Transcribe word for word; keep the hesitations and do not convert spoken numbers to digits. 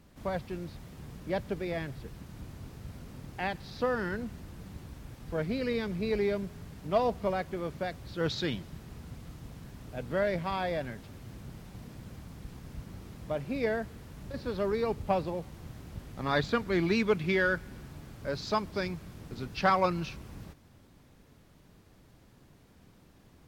questions yet to be answered. At CERN, for helium-helium, no collective effects are seen at very high energy. But here, this is a real puzzle, and I simply leave it here as something, as a challenge